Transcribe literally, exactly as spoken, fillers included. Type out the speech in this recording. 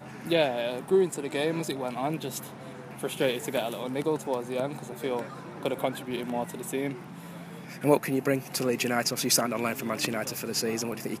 Yeah, I grew into the game as it went on, just frustrated to get a little niggle towards the end because I feel I could have contributed more to the team. And what can you bring to Leeds United? Obviously you signed on loan from Manchester United for the season. What do you think you